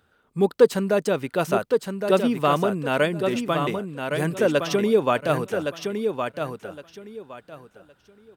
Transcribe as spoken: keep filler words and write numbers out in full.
मुक्तछंदाच्या विकासात कवी वामन नारायण देशपांडे यांचा लक्षणीय वाटा होता.